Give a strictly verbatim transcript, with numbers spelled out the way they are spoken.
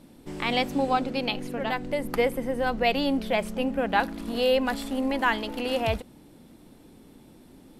And let's move on to the next product. Product is this. This is a very interesting product. ये machine में डालने के लिए है.